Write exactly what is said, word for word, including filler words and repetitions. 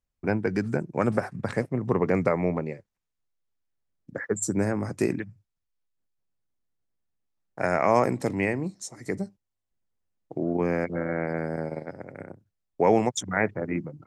بروباجندا جدا، وانا بح- بخاف من البروباجندا عموما يعني. بحس ان هي ما هتقلب. اه, آه انتر ميامي صح كده. و آه، واول ماتش معايا تقريبا.